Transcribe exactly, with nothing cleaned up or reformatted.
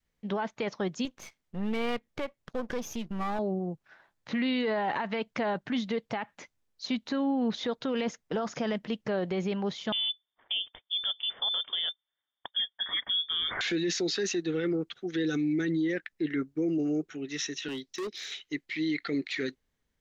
doivent être dites, mais peut-être progressivement ou plus euh, avec euh, plus de tact, surtout surtout les- lorsqu'elle implique euh, des émotions. L'essentiel, c'est de vraiment trouver la manière et le bon moment pour dire cette vérité. Et puis, comme tu as